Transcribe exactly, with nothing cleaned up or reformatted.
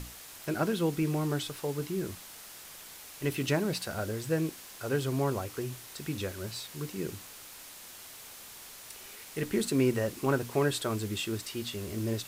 then others will be more merciful with you. And if you're generous to others, then others are more likely to be generous with you. It appears to me that one of the cornerstones of Yeshua's teaching in ministry